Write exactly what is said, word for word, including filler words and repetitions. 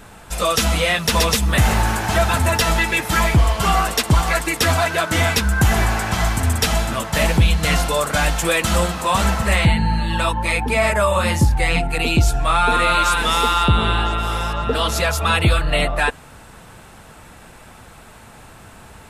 Estos tiempos me llévate de mí mi frame, que a ti te vaya bien. No termines borracho en un contén. Lo que quiero es que Christmas, Christmas no seas marioneta.